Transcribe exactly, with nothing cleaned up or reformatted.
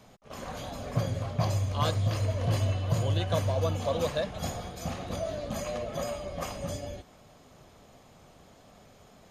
आज होली का पावन पर्व है।